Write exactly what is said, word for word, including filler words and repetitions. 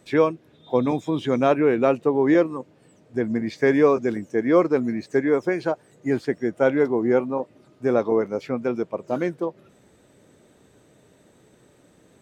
con un funcionario del alto gobierno, del Ministerio del Interior, del Ministerio de Defensa y el secretario de Gobierno de la Gobernación del departamento.